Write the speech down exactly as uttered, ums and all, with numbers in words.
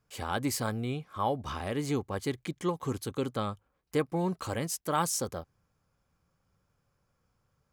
ह्या दिसांनी हांव भायर जेवपाचेर कितलो खर्च करतां तें पळोवन खरेंच त्रास जाता.